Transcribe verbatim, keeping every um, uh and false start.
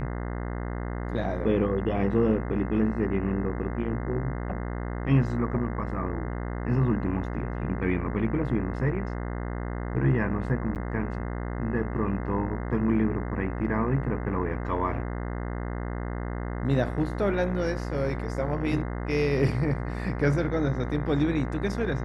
Claro. Pero ya eso de películas y series en el otro tiempo, en eso es lo que me ha pasado esos últimos días, entre viendo películas y viendo series, pero ya no sé cómo me cansa. De pronto tengo un libro por ahí tirado y creo que lo voy a acabar. Mira, justo hablando de eso y que estamos viendo qué, qué hacer con nuestro tiempo libre, ¿y tú qué sueles